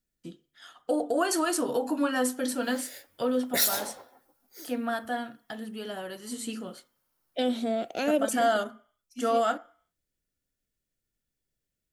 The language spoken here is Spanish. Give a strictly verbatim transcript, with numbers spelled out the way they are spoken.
Sí. O, o eso, eso, o como las personas o los papás que matan a los violadores de sus hijos. Ajá. ¿Qué ha Ah, bueno, pasado? sí, Yo, sí.